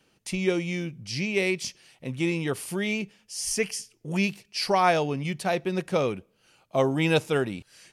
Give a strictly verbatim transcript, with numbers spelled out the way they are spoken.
T O U G H, and getting your free six-week trial when you type in the code arena thirty.